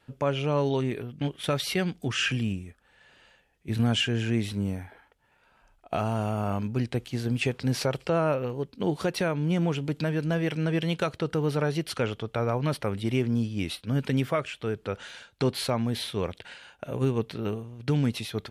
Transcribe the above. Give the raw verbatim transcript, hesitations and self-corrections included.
пожалуй, ну, совсем ушли из нашей жизни. А были такие замечательные сорта. Вот, ну, хотя мне, может быть, навер- навер- наверняка кто-то возразит, скажет, вот тогда у нас там в деревне есть. Но это не факт, что это тот самый сорт. Вы вот вдумайтесь вот